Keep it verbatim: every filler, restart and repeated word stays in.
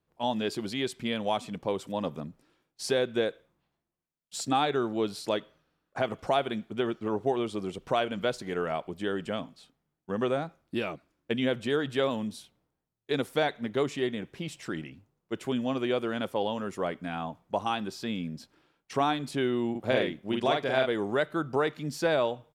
on this. It was E S P N, Washington Post, one of them, said that Snyder was like having a private, there, the report was that there's a private investigator out with Jerry Jones. Remember that? Yeah. And you have Jerry Jones, in effect, negotiating a peace treaty between one of the other N F L owners right now, behind the scenes, trying to, hey, hey we'd, we'd like, like to have, have a record-breaking sale